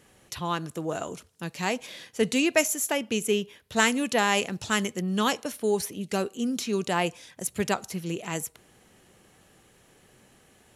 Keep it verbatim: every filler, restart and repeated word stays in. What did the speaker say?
time of the world, okay? So do your best to stay busy, plan your day and plan it the night before so that you go into your day as productively as possible.